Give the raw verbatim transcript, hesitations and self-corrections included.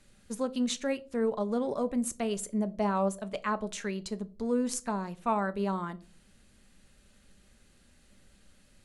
was looking straight through a little open space in the boughs of the apple tree to the blue sky far beyond.